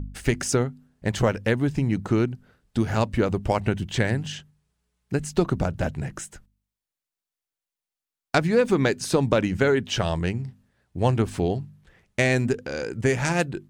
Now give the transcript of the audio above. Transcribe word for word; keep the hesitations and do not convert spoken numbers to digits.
fixer and tried everything you could to help your other partner to change? Let's talk about that next. Have you ever met somebody very charming, wonderful, and uh, they had